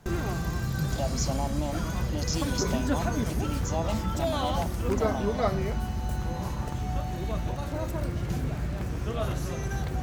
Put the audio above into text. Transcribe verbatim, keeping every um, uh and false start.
Tradicionalment, les illes Taiwan utilitzaven la moneda bhutanesa.